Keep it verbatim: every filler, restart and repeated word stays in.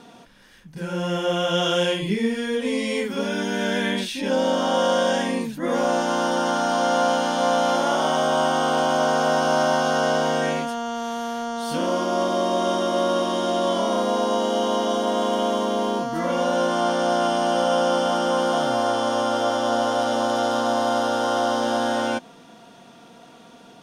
The universe shines bright, so bright.